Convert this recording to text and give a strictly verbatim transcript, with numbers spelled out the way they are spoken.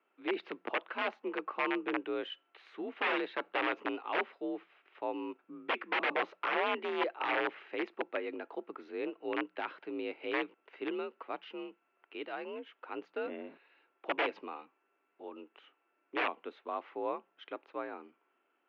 wie ich zum Podcasten gekommen bin, durch Zufall. Ich habe damals einen Aufruf vom Big Baba Boss Andy auf Facebook bei irgendeiner Gruppe gesehen und dachte mir, hey, Filme, quatschen, geht eigentlich, kannst du? Mhm. Probier's mal. Und ja, das war vor, ich glaube, zwei Jahren.